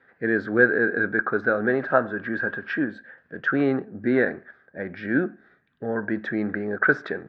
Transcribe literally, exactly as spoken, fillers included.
It is with, uh, because there are many times where Jews had to choose between being a Jew or between being a Christian.